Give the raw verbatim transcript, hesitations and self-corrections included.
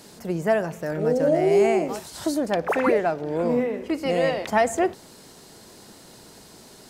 저 이사를 갔어요 얼마 전에. 수술 잘 풀리라고 네. 휴지를 네. 잘 쓸.